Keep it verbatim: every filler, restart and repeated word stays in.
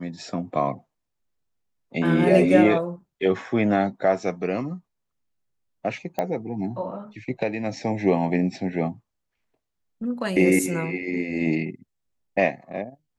de São Paulo. E Ah, aí legal. eu fui na Casa Brahma, acho que é Casa Brahma, né? Ó, Que fica ali na São João, Avenida São João. não conheço, não. E é, é